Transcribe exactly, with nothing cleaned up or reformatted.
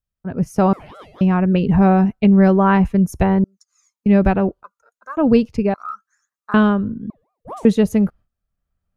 It was so amazing being able to meet her in real life and spend, you know, about a about a week together. Um, it was just incredible.